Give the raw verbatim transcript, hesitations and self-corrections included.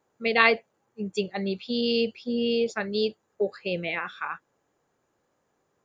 ไม่ได้จริง ๆ อันนี้พี่ พี่ซันนี่โอเคไหมอะคะ?